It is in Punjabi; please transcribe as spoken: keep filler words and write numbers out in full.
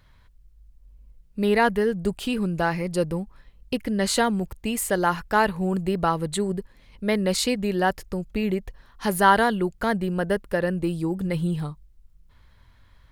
ਮੇਰਾ ਦਿਲ ਦੁਖੀ ਹੁੰਦਾ ਹੈ ਜਦੋਂ ਇੱਕ ਨਸ਼ਾ ਮੁਕਤੀ ਸਲਾਹਕਾਰ ਹੋਣ ਦੇ ਬਾਵਜੂਦ ਮੈਂ ਨਸ਼ੇ ਦੀ ਲਤ ਤੋਂ ਪੀੜਤ ਹਜ਼ਾਰਾਂ ਲੋਕਾਂ ਦੀ ਮਦਦ ਕਰਨ ਦੇ ਯੋਗ ਨਹੀਂ ਹਾਂ।